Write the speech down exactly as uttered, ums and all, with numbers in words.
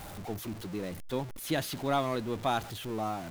un conflitto diretto, si assicuravano le due parti sulla